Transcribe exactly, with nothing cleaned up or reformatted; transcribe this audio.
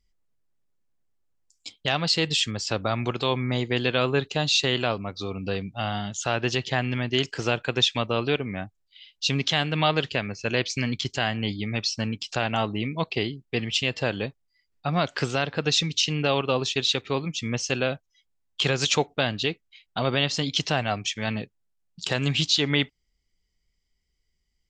Ya ama şey düşün, mesela ben burada o meyveleri alırken şeyle almak zorundayım. Ee, sadece kendime değil kız arkadaşıma da alıyorum ya. Şimdi kendime alırken mesela hepsinden iki tane yiyeyim, hepsinden iki tane alayım. Okey, benim için yeterli. Ama kız arkadaşım için de orada alışveriş yapıyor olduğum için mesela kirazı çok beğenecek. Ama ben hepsinden iki tane almışım. Yani kendim hiç yemeyip